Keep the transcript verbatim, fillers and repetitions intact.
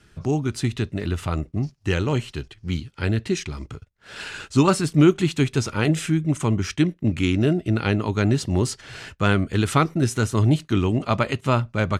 gezüchteten Elefanten, der leuchtet wie eine Tischlampe. Sowas ist möglich durch das Einfügen von bestimmten Genen in einen Organismus. Beim Elefanten ist das noch nicht gelungen, aber etwa bei Bakterien